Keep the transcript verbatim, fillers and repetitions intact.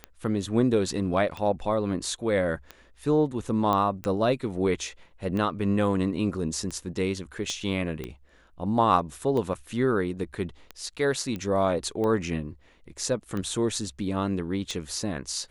from his windows in Whitehall, Parliament Square, filled with a mob the like of which had not been known in England since the days of Christianity, a mob full of a fury that could scarcely draw its origin except from sources beyond the reach of sense.